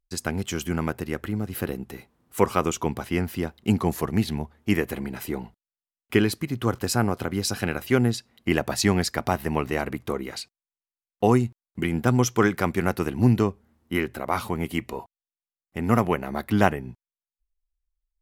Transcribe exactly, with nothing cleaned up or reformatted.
están hechos de una materia prima diferente, forjados con paciencia, inconformismo y determinación. Que el espíritu artesano atraviesa generaciones y la pasión es capaz de moldear victorias. Hoy brindamos por el campeonato del mundo y el trabajo en equipo. Enhorabuena, McLaren.